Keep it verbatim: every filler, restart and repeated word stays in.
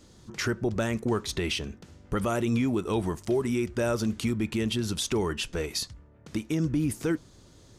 Triple Bank Workstation, providing you with over forty-eight thousand cubic inches of storage space. The M B thirteen